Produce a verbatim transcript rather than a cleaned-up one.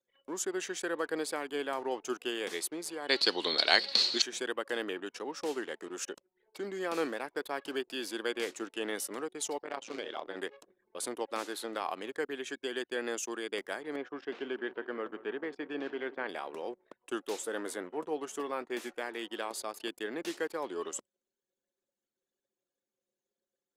Rusya Dışişleri Bakanı Sergey Lavrov, Türkiye'ye resmi ziyarette bulunarak Dışişleri Bakanı Mevlüt Çavuşoğlu ile görüştü. Tüm dünyanın merakla takip ettiği zirvede Türkiye'nin sınır ötesi operasyonu ele alındı. Basın toplantısında Amerika Birleşik Devletleri'nin Suriye'de gayrimeşru şekilde bir takım örgütleri beslediğini belirten Lavrov, Türk dostlarımızın burada oluşturulan tehditlerle ilgili hassasiyetlerini dikkate alıyoruz.